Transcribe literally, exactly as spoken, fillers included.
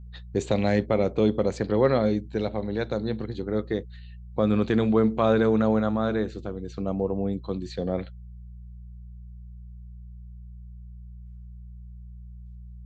están ahí para todo y para siempre. Bueno, ahí de la familia también, porque yo creo que cuando uno tiene un buen padre o una buena madre, eso también es un amor muy incondicional.